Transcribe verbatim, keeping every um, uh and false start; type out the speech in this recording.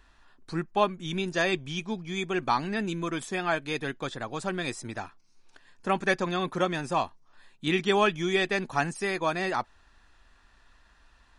불법 이민자의 미국 유입을 막는 임무를 수행하게 될 것이라고 설명했습니다. 트럼프 대통령은 그러면서 일 개월 유예된 관세에 관해